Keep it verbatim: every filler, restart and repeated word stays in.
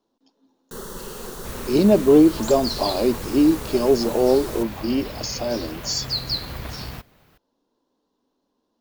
In a brief gunfight, he kills all of the assailants.